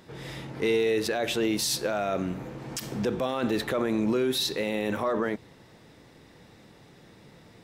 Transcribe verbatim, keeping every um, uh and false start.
is actually um, the bond is coming loose and harboring